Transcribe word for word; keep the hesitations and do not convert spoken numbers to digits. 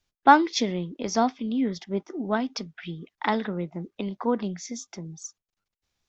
Puncturing is often used with viterbi algorithm encoding systems.